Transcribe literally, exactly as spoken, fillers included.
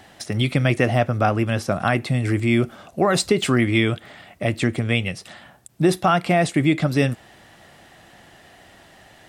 And you can make that happen by leaving us an iTunes review or a Stitcher review at your convenience. This podcast review comes in